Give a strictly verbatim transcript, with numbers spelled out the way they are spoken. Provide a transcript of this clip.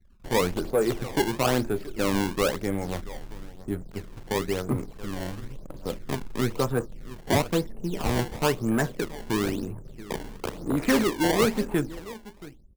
Purge. It's like if you put the scientist down, you get a game over. You've just destroyed the evidence. No, that's it. We've got a office key and a cosmetic key. You could, you could